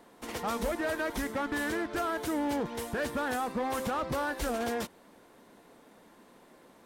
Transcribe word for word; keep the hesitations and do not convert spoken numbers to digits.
Angoja dakika mbili tatu, pesa yako utapata.